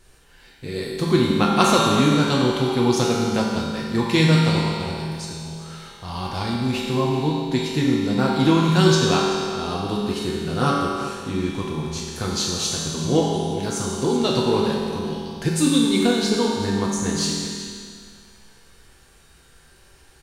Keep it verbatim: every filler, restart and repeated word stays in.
えー、特に、まあ、朝と夕方の東京大阪便だったんで余計だったのかわからないんですけども、ああだいぶ人は戻ってきてるんだな、移動に関しては戻ってきてるんだなということを実感しましたけども、皆さんはどんなところでこの鉄分に関しての年末年始